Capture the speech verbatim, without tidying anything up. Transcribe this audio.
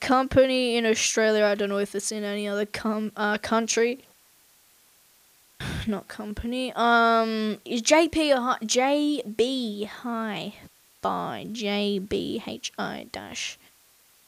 company in Australia. I don't know if it's in any other com uh, country. Not company. Um, is J P or J B Hi Fi J B H I dash